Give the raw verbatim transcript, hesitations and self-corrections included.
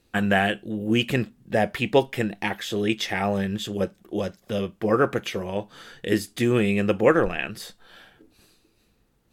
and that we can that people can actually challenge what what the Border Patrol is doing in the borderlands.